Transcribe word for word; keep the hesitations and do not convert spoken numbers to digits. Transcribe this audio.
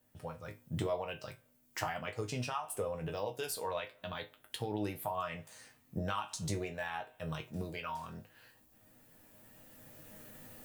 point. Like, do I want to like try out my coaching chops? Do I want to develop this? Or like, am I totally fine not doing that and like moving on?